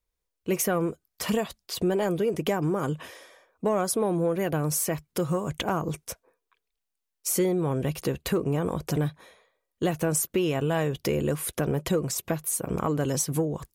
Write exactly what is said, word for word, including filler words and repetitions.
Liksom trött men ändå inte gammal. Bara som om hon redan sett och hört allt. Simon räckte ut tungan åt henne. Lät den spela ute i luften med tungspetsen alldeles våt.